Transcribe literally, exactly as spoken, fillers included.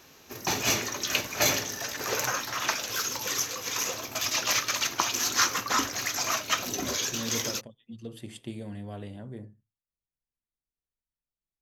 मेरे पापा मतलब सिक्सटी के होने वाले हैं अभी।